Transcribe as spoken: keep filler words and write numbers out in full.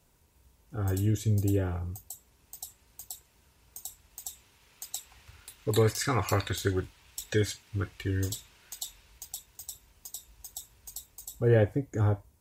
uh, using the um, although it's kind of hard to see with this material. But yeah, I think uh,